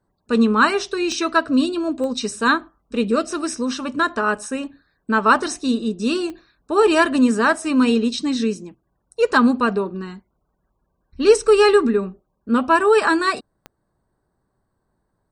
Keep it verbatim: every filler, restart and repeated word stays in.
понимая, что еще как минимум полчаса придется выслушивать нотации, новаторские идеи по реорганизации моей личной жизни и тому подобное. Лиску я люблю, но порой она